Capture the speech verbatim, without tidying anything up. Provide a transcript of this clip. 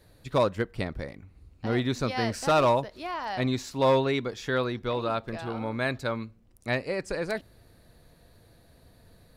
you call it drip campaign. Where uh, you do something yeah, subtle, the, yeah. and you slowly but surely build up into go. a momentum. And it's, it's actually